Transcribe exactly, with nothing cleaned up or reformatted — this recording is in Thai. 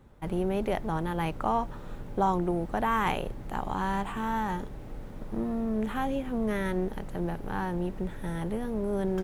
ที่ไม่เดือดร้อนอะไรก็ลองดูก็ได้แต่ว่าถ้าถ้าที่ทำงานอาจจะแบบว่ามีปัญหาเรื่องเงิน